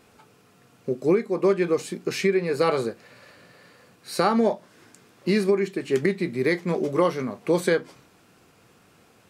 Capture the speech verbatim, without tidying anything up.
Ukoliko dođe do širenja zaraze, samo izvorište će biti direktno ugroženo. To se